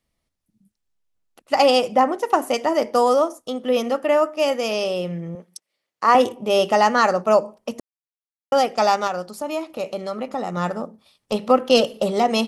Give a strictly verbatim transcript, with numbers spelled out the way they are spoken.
Eh, da muchas facetas de todos, incluyendo creo que de, mm, ay, de Calamardo, pero esto de Calamardo, ¿tú sabías que el nombre Calamardo es porque es la mezcla